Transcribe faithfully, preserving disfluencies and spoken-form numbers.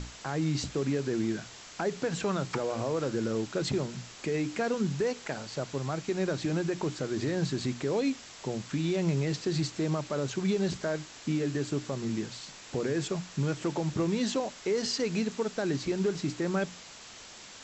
hay historias de vida. Hay personas trabajadoras de la educación que dedicaron décadas a formar generaciones de costarricenses y que hoy confían en este sistema para su bienestar y el de sus familias. Por eso, nuestro compromiso es seguir fortaleciendo el sistema de